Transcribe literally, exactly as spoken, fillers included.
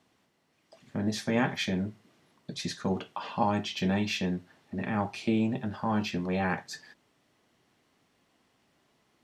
And this reaction, which is called hydrogenation, and alkene and hydrogen react.